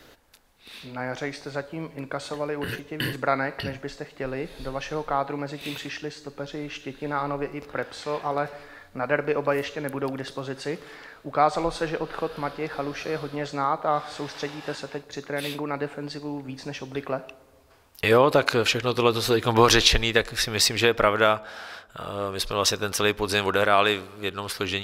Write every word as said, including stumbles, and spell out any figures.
Na jaře jste zatím inkasovali určitě víc branek, než byste chtěli. Do vašeho kádru mezi tím přišli stopeři Štětina a nově i Prepsl, ale na derby oba ještě nebudou k dispozici. Ukázalo se, že odchod Matěje Chaluše je hodně znát a soustředíte se teď při tréninku na defenzivu víc než obvykle? Jo, tak všechno tohle, co teď bylo řečený, tak si myslím, že je pravda. My jsme vlastně ten celý podzim odehráli v jednom složení